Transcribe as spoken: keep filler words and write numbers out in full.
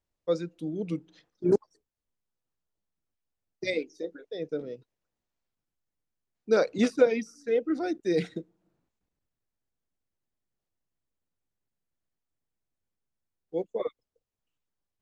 fazer tudo. Eu- Tem, sempre tem também. Não, isso aí sempre vai ter. Opa,